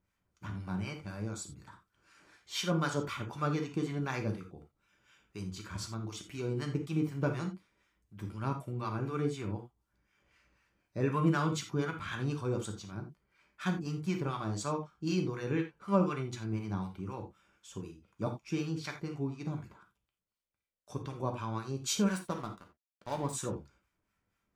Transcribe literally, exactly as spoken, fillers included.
낭만에 대하여였습니다. 실험마저 달콤하게 느껴지는 나이가 되고 왠지 가슴 한 곳이 비어있는 느낌이 든다면 누구나 공감할 노래지요. 앨범이 나온 직후에는 반응이 거의 없었지만 한 인기 드라마에서 이 노래를 흥얼거리는 장면이 나온 뒤로 소위 역주행이 시작된 곡이기도 합니다. 고통과 방황이 치열했던 만큼 더 멋스러운